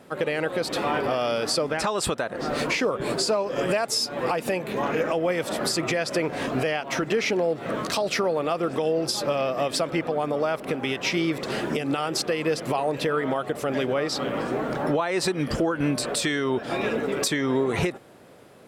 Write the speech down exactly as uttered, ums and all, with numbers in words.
Market anarchist. Uh, so that, Tell us what that is. Sure. So that's, I think, a way of suggesting that traditional cultural and other goals uh, of some people on the left can be achieved in non-statist, voluntary, market-friendly ways. Why is it important to to hit